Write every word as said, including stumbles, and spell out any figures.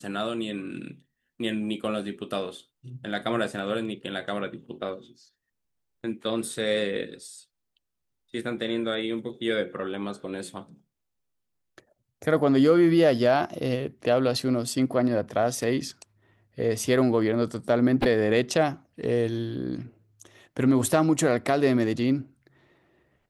Senado ni en, ni en, ni con los diputados, en la Cámara de Senadores ni en la Cámara de Diputados. Entonces, sí están teniendo ahí un poquillo de problemas con eso. Claro, cuando yo vivía allá, eh, te hablo hace unos cinco años atrás, seis, eh, sí era un gobierno totalmente de derecha, el... pero me gustaba mucho el alcalde de Medellín.